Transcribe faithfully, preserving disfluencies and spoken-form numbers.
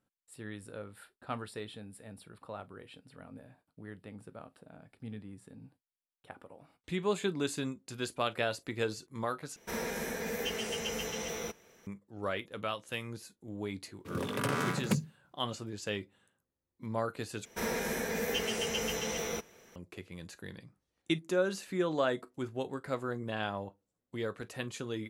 series of conversations and sort of collaborations around the weird things about uh, communities and capital. People should listen to this podcast because Marcus write about things way too early, which is honestly to say Marcus is kicking and screaming. It does feel like with what we're covering now, we are potentially